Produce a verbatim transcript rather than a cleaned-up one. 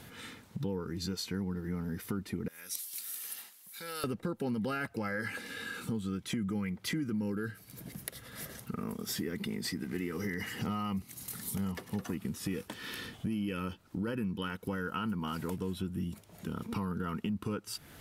blower resistor, whatever you want to refer to it as. Uh, the purple and the black wire, those are the two going to the motor. Oh, let's see, I can't see the video here. Um, well, hopefully you can see it. The uh, red and black wire on the module, those are the uh, power and ground inputs.